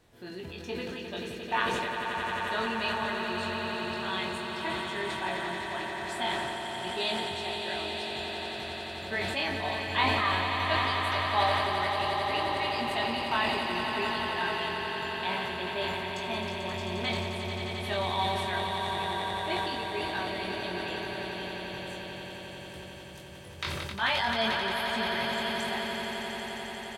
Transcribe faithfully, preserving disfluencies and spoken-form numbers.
Food, it typically cooks faster, though you may want to reduce your cooking times and temperatures by around twenty percent. Again, check your own taste. For example, I have cookies that fall over a three hundred seventy-five degree preheat oven, and they bake for ten to fourteen minutes. So I'll start with a fifty degree oven and bake for eight minutes. My oven is super easy to set.